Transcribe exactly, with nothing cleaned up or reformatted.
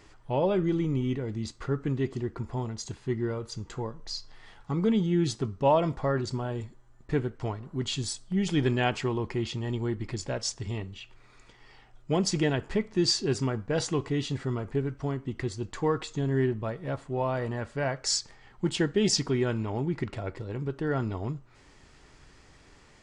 All I really need are these perpendicular components to figure out some torques. I'm going to use the bottom part as my pivot point, which is usually the natural location anyway because that's the hinge. Once again, I picked this as my best location for my pivot point because the torques generated by F Y and F X, which are basically unknown, we could calculate them, but they're unknown.